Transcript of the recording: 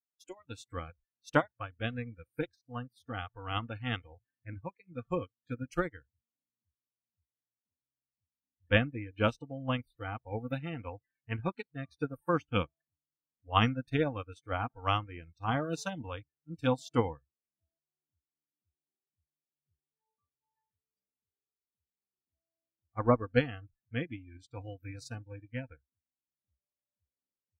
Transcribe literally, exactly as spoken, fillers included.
Store the strut. Start by bending the fixed length strap around the handle and hooking the hook to the trigger. Bend the adjustable length strap over the handle and hook it next to the first hook. Wind the tail of the strap around the entire assembly until stored. A rubber band may be used to hold the assembly together.